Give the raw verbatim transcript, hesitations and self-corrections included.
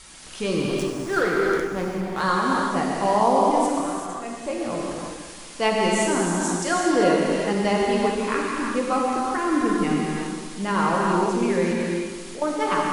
King was furious when he found that all his arts had failed, that his son still lived, and that he would have to give up the crown to him now he was married, or that